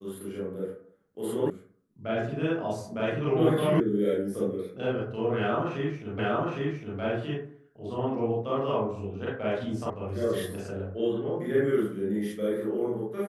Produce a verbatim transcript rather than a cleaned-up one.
Hızlıcanlar. O zaman belki de as belki de robotlar yani insanlar. Evet doğru yani ama şey düşünüyorum. Yani ama şey düşünüyorum. Belki o zaman robotlar daha ucuz olacak. Belki insanlar mesela. O zaman bilemiyoruz bile ne iş. Belki o robotlar